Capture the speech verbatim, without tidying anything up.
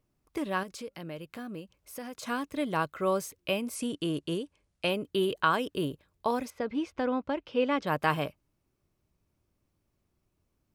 संयुक्त राज्य अमेरिका में सहछात्र lacrosse N C A A, N A आई ए और सभी स्तरों पर खेला जाता है।